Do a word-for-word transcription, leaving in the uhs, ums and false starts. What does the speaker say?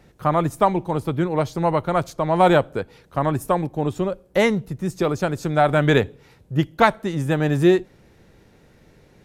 Kanal İstanbul konusunda dün Ulaştırma Bakanı açıklamalar yaptı. Kanal İstanbul konusunu en titiz çalışan isimlerden biri. Dikkatli izlemenizi